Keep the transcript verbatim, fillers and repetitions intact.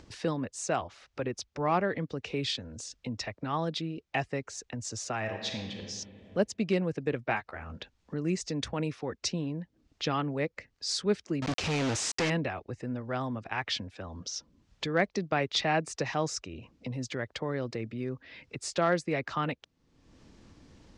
the film itself, but its broader implications in technology, ethics, and societal changes. Let's begin with a bit of background. Released in twenty fourteen, John Wick swiftly became a standout within the realm of action films. Directed by Chad Stahelski in his directorial debut, it stars the iconic